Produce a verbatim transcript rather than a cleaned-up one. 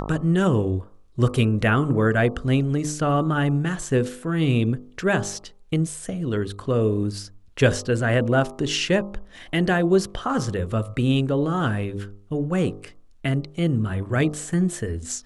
But no, looking downward I plainly saw my massive frame dressed in sailor's clothes, just as I had left the ship, and I was positive of being alive, awake, and in my right senses.